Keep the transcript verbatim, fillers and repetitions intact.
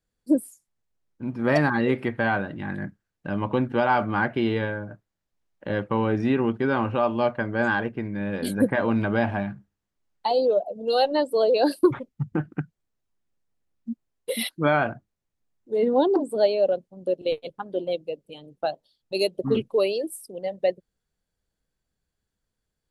انت باين عليكي فعلا يعني. لما كنت بلعب معاكي آه، فوازير وكده، ما شاء الله كان باين عليكي ان الذكاء والنباهة يعني. ايوه، من وانا صغيره. فعلا. من وانا صغيره، الحمد لله الحمد لله بجد يعني. ف بجد كل كويس ونام بدري.